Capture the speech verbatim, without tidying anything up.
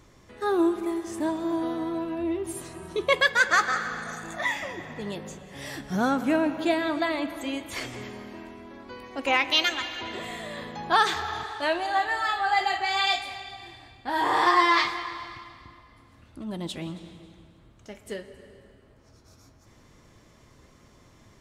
of the stars. Dang it. Of your galaxy. Okay, okay na nga. Ah, lami-lami nga mo lalapit. Ah. I'm gonna try. Check two.